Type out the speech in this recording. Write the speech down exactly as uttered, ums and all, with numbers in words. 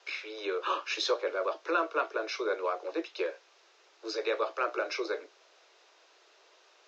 Puis, euh, je suis sûr qu'elle va avoir plein, plein, plein de choses à nous raconter, puis que vous allez avoir plein, plein de choses à nous